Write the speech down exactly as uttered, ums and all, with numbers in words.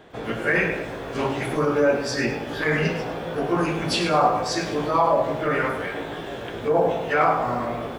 de fait. Donc il faut le réaliser très vite. Pour qu'on écoute là, c'est trop tard, on ne peut plus rien faire. Donc il y a un